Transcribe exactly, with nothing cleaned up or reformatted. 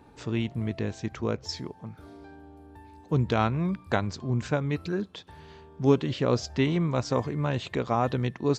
Frieden mit der Situation. Und dann, ganz unvermittelt, wurde ich aus dem, was auch immer ich gerade mit Ursula